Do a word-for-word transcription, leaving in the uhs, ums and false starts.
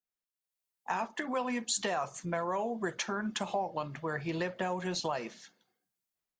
After William's death, Marot returned to Holland where he lived out his life.